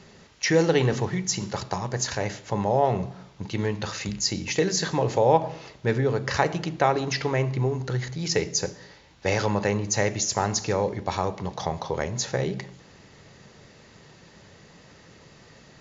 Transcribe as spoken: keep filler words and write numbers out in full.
Die Schülerinnen von heute sind doch die Arbeitskräfte von morgen und die müssen doch fit sein. Stellen Sie sich mal vor, wir würden keine digitalen Instrumente im Unterricht einsetzen. Wären wir dann in zehn bis zwanzig Jahren überhaupt noch konkurrenzfähig?